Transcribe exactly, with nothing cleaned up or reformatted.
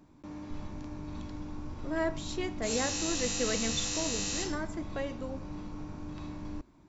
вообще-то я тоже сегодня в школу в двенадцать пойду